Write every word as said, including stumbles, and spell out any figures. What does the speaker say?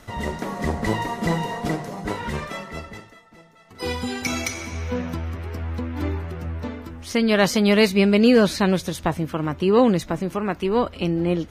Señoras, señores, bienvenidos a nuestro espacio informativo, un espacio informativo en el